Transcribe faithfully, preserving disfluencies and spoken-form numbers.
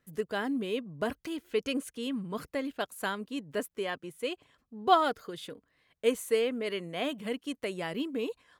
دکان میں برقی فٹنگز کی مختلف اقسام کی دستیابی سے بہت خوش ہوں۔ اس سے میرے نئے گھر کی تیاری میں